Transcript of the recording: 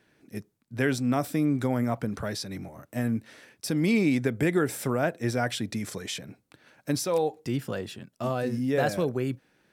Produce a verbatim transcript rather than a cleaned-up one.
It there's nothing going up in price anymore. And to me, the bigger threat is actually deflation. And so deflation. Uh, yeah. That's what we